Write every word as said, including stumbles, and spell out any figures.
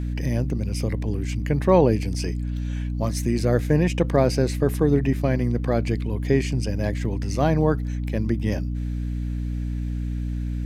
and the Minnesota Pollution Control Agency. Once these are finished, a process for further defining the project locations and actual design work can begin.